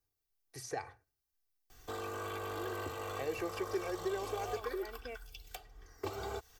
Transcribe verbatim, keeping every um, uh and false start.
في الساعة. شوف شفت الدنيا وصلت لحد فين؟